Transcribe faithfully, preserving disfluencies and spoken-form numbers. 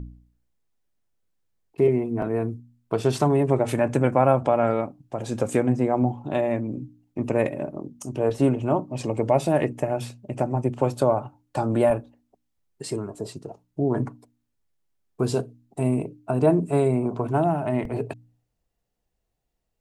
Qué bien, Adrián. Pues eso está muy bien porque al final te prepara para, para situaciones, digamos, eh, impre- impredecibles, ¿no? O sea, lo que pasa, estás, estás más dispuesto a cambiar si lo necesitas. Muy bien. Pues, eh, Adrián, eh, pues nada, eh,